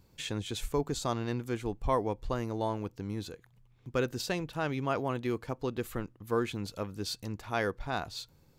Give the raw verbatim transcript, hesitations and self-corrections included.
just focus on an individual part while playing along with the music. But at the same time, you might want to do a couple of different versions of this entire pass.